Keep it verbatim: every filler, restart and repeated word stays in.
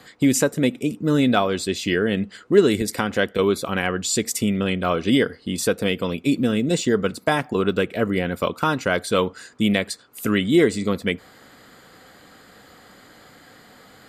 He was set to make eight million dollars this year, and really his contract, though, is on average sixteen million dollars a year. He's set to make only eight million dollars this year, but it's backloaded like every N F L contract, so the next three years he's going to make